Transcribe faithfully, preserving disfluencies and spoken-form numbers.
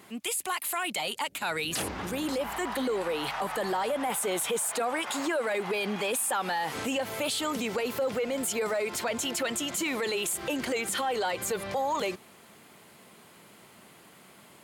This Black Friday at Currys. Relive the glory of the Lionesses' historic Euro win this summer. The official UEFA Women's Euro twenty twenty-two release includes highlights of all